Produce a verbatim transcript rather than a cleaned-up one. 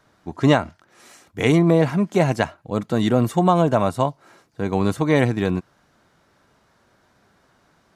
뭐 그냥 매일매일 함께 하자. 어떤 이런 소망을 담아서 저희가 오늘 소개를 해드렸는데